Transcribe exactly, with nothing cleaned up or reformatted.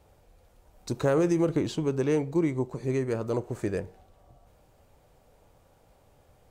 dukaamadii markay isu bedeleen guriga ku xigay bay hadana ku fideen